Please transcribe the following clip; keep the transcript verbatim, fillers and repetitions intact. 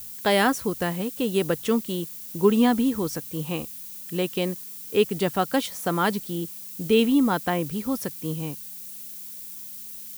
कयास होता है कि ये बच्चों की गुड़ियाँ भी हो सकती हैं, लेकिन एक जफाकश समाज की देवी माताएँ भी हो सकती हैं।